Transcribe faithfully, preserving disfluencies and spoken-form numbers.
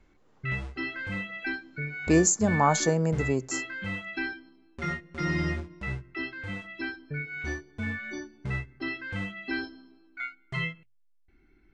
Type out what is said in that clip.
песня маша и медведь.